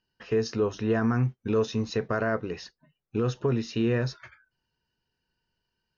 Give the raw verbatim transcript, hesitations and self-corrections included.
los llaman "los inseparables", los policías